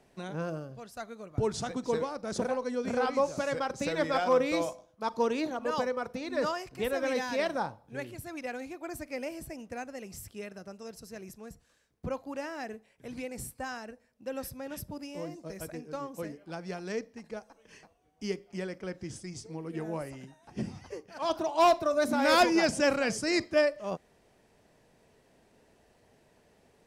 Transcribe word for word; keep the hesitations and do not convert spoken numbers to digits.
Ah. Por saco y corbata. Por saco y corbata, eso fue lo que yo dije. Ramón Pérez Martínez, Macorís, Macorís, Ramón no, Pérez Martínez, no es que viene de la izquierda. No sí. es que se viraron, es que acuérdense que el eje central de la izquierda, tanto del socialismo, es procurar el bienestar de los menos pudientes. Oye, oye, Entonces, oye, la dialéctica y, y el eclecticismo lo Gracias. llevó ahí. otro, otro de esa Nadie época. se resiste. Oh.